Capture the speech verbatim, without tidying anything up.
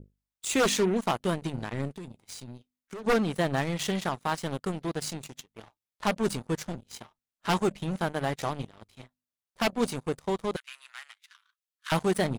确实无法断定男人对你的心意。如果你在男人身上发现了更多的兴趣指标，他不仅会冲你笑，还会频繁的来找你聊天。他不仅会偷偷的给你买奶茶，还会在你